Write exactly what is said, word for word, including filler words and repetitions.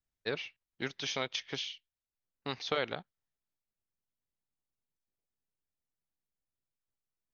Bir, yurt dışına çıkış. Hı, söyle.